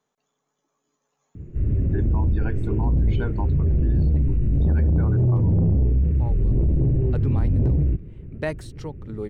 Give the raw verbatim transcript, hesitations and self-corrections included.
Il dépend directement du chef d'entreprise ou du directeur des travaux. Backstroke loi